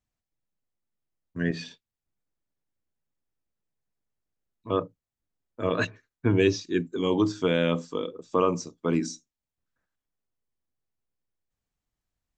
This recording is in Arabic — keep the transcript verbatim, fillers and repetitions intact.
ماشي. اه. اه. ماشي، موجود في في فرنسا، في باريس.